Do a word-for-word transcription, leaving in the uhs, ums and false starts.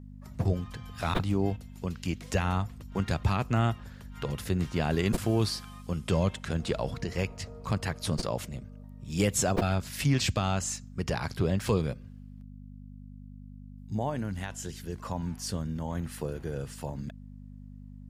punkt radio und geht da unter Partner. Dort findet ihr alle Infos und dort könnt ihr auch direkt Kontakt zu uns aufnehmen. Jetzt aber viel Spaß mit der aktuellen Folge. Moin und herzlich willkommen zur neuen Folge vom